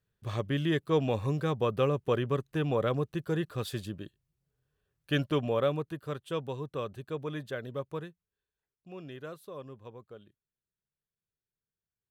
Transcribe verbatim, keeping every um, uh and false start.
ଭାବିଲି ଏକ ମହଙ୍ଗା ବଦଳ ପରିବର୍ତ୍ତେ ମରାମତି କରି ଖସିଯିବି, କିନ୍ତୁ ମରାମତି ଖର୍ଚ୍ଚ ବହୁତ ଅଧିକ ବୋଲି ଜାଣିବା ପରେ ମୁଁ ନିରାଶ ଅନୁଭବ କଲି।